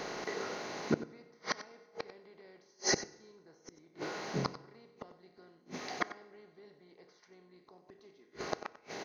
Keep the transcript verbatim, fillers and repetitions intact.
With five candidates seeking the seat, the Republican primary will be extremely competitive.